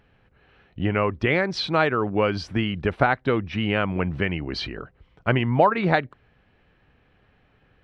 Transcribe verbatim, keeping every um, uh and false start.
You know, Dan Snyder was the de facto G M when Vinny was here. I mean, Marty had